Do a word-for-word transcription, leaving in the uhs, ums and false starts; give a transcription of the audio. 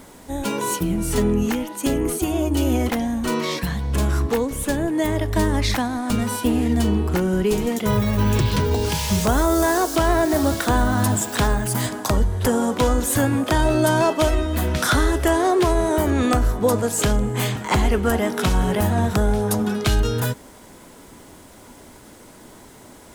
Сенсің ертең сенерім, шаттық болсын әрқашан сенің көрерім. Балапаным қаз-қаз, құтты болсын талабың, қадамың нық болсын әрбір қарағым.